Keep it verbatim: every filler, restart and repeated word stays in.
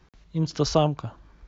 инстасамка